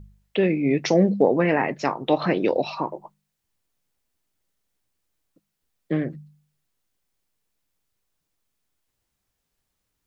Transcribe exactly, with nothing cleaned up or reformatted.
对于中国胃来讲都很友好。嗯。